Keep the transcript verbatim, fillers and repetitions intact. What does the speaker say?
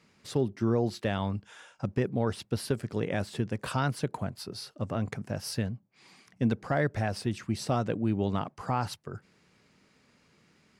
also drills down a bit more specifically as to the consequences of unconfessed sin. In the prior passage, we saw that we will not prosper.